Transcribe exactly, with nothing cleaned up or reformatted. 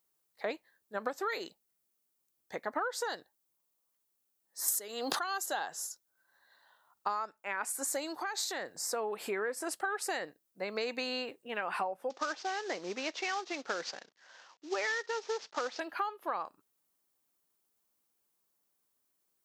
Okay, number three, pick a person. Same process. Um, ask the same questions. So here is this person. They may be, you know, a helpful person. They may be a challenging person. Where does this person come from?